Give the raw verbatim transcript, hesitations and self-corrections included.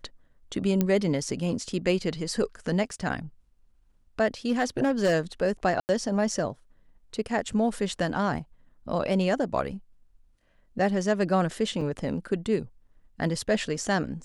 to be in readiness against he baited his hook the next time. But he has been observed both by others and myself to catch more fish than I, or any other body, that has ever gone a-fishing with him could do, and especially salmons.